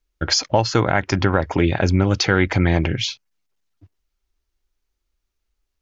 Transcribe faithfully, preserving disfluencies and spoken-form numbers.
monarchs also acted directly as military commanders.